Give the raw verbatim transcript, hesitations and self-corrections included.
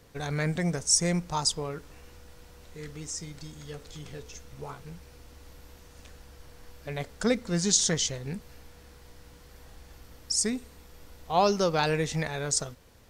I'm entering the same password, A B C D E F G H one, and I click registration. See, all the validation errors are